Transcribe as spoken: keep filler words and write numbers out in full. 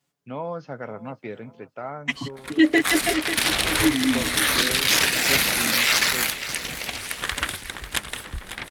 No, se agarraron a piedra entre tantos. Entonces, pues, ahí, pues,